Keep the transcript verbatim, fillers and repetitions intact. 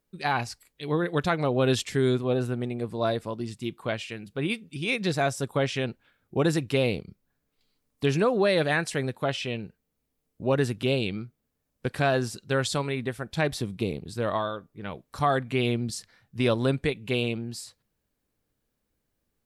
ask, we're we're talking about what is truth, what is the meaning of life, all these deep questions. But he he just asked the question, what is a game? There's no way of answering the question, what is a game? Because there are so many different types of games. There are, you know, card games, the Olympic Games.